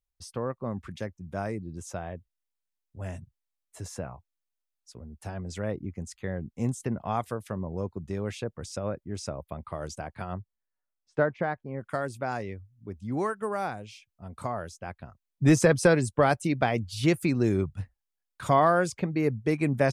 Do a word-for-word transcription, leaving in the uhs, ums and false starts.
historical and projected value to decide when to sell. So when the time is right, you can secure an instant offer from a local dealership or sell it yourself on cars dot com. Start tracking your car's value with your garage on cars dot com. This episode is brought to you by Jiffy Lube. Cars can be a big investment.